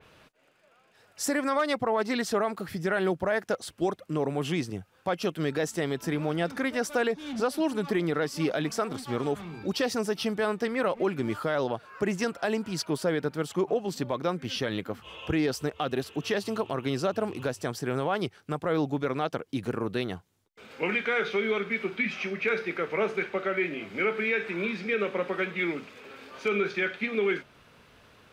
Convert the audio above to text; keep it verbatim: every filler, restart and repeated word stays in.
Соревнования проводились в рамках федерального проекта «Спорт. Норма жизни». Почетными гостями церемонии открытия стали заслуженный тренер России Александр Смирнов, участница чемпионата мира Ольга Михайлова, президент Олимпийского совета Тверской области Богдан Пещальников. Приветственный адрес участникам, организаторам и гостям соревнований направил губернатор Игорь Руденя. Вовлекая в свою орбиту тысячи участников разных поколений, мероприятие неизменно пропагандирует ценности активного